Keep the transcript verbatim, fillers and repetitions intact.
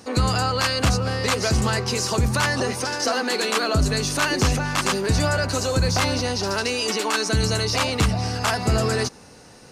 Go L A Lean rap 是 my kids 何必反对？少了每个因为老子连续犯罪。今天每句话都扣着我的心弦，想让你引起光年三六三的信念。I pull up with it。